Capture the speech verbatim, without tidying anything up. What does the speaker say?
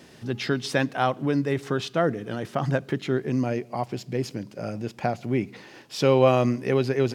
the church sent out when they first started. And I found that picture in my office basement uh, this past week. So um, it was it was